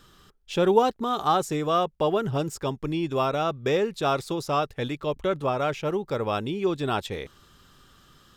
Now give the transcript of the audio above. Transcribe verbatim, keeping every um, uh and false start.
શરૂઆતમાં આ સેવા પવન હંસ કંપની દ્વારા બેલ ચારસો સાત હેલિકોપ્ટર દ્વારા શરૂ કરવાની યોજના છે.